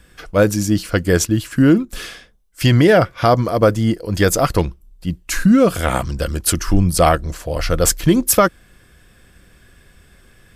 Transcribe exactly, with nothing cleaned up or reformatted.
weil sie sich vergesslich fühlen. Vielmehr haben aber die, und jetzt Achtung, die Türrahmen damit zu tun, sagen Forscher. Das klingt zwar